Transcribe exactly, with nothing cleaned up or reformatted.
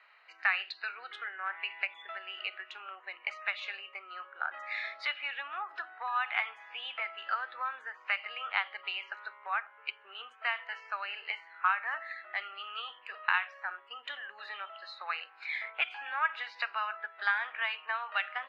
tight, the roots will not be flexibly able to move in, especially the new plants. So if you remove the pot and see that the earthworms are settling at the base of the pot, it means that the soil is harder and we need to add something to loosen up the soil. It's not just about the plant right now, but